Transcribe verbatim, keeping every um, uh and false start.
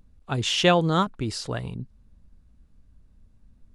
I shall not be slain.